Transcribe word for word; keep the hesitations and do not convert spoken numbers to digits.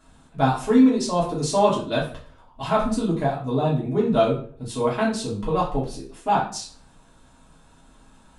About three minutes after the sergeant left, I happened to look out of the landing window and saw a hansom pull up opposite the flats.